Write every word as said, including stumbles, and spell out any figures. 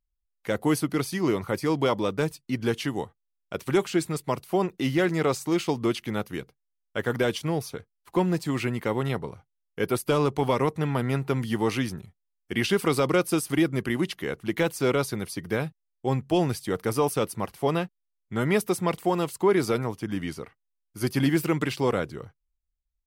Какой суперсилой он хотел бы обладать и для чего? Отвлекшись на смартфон, Эйяль не расслышал дочкин ответ. А когда очнулся, в комнате уже никого не было. Это стало поворотным моментом в его жизни. Решив разобраться с вредной привычкой отвлекаться раз и навсегда, он полностью отказался от смартфона, но место смартфона вскоре занял телевизор. За телевизором пришло радио.